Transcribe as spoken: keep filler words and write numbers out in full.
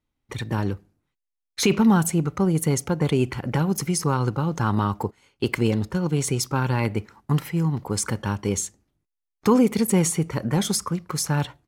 daļu. Šī pamācība palīdzēs padarīt daudz vizuāli baudāmāku ikvienu televīzijas pārraidi un filmu, ko skatāties. Tūlīt redzēsit dažus klipus ar